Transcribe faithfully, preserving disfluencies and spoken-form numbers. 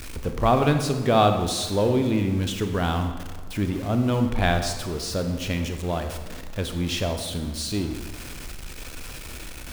But the providence of God was slowly leading Mister Brown through the unknown past to a sudden change of life, as we shall soon see.